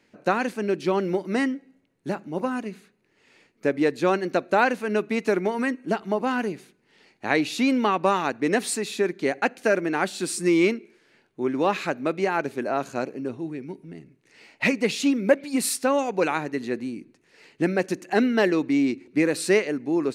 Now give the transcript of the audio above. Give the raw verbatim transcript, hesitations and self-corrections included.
بتعرف إنه جون مؤمن؟ لا ما بعرف. طب يا جون أنت بتعرف إنه بيتر مؤمن؟ لا ما بعرف. عايشين مع بعض بنفس الشركة أكثر من عشر سنين والواحد ما بيعرف الآخر إنه هو مؤمن. هيدا الشيء ما بيستوعبوا العهد الجديد. لما تتأملوا برسائل بولس